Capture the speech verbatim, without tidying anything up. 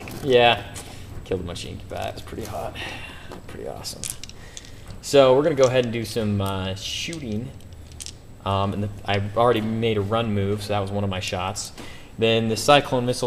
Yeah, killed a bunch of inky bat. It's pretty hot. Pretty awesome. So we're going to go ahead and do some uh, shooting. Um, and the, I already made a run move, so that was one of my shots. Then the Cyclone Missile